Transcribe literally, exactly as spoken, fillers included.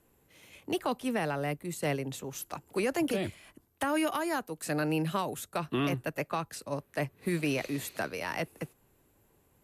Niko Kivelälle kyselin susta, kun jotenkin okay. Tämä on jo ajatuksena niin hauska, mm. että te kaksi olette hyviä ystäviä. Et, et